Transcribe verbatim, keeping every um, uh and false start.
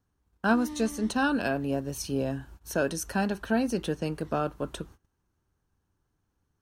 I was just in town earlier this year, so it is kind of crazy to think about what took